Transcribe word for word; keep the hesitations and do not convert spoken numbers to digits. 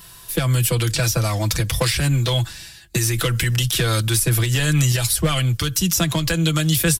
Fermeture de classe à la rentrée prochaine dans les écoles publiques de Sévrienne. Hier soir, une petite cinquantaine de manifestants